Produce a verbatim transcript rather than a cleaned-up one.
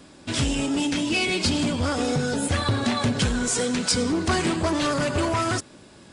Kimin yarjewa, kin san tun farkon haduwa.